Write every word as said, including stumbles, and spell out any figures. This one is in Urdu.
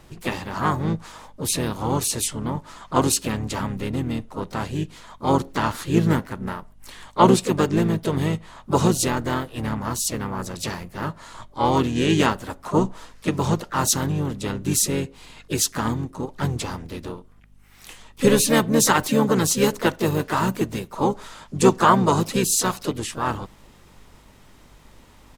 کہہ رہا ہوں اسے غور سے سنو اور اس کے انجام دینے میں کوتاہی اور تاخیر نہ کرنا، اور اس کے بدلے میں تمہیں بہت زیادہ انعامات سے نوازا جائے گا۔ اور یہ یاد رکھو کہ بہت آسانی اور جلدی سے اس کام کو انجام دے دو۔ پھر اس نے اپنے ساتھیوں کو نصیحت کرتے ہوئے کہا کہ دیکھو، جو کام بہت ہی سخت و دشوار ہو